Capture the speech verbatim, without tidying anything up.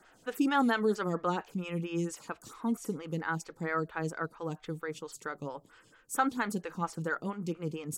The female members of our Black communities have constantly been asked to prioritize our collective racial struggle, sometimes at the cost of their own dignity and